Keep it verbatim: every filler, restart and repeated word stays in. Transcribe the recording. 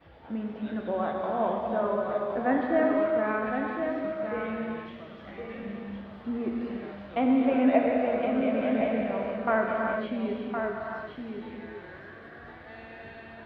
maintainable at all. So eventually I would crash, mute anything and everything, and, and, and, and, you know, carbs, cheese, carbs, cheese.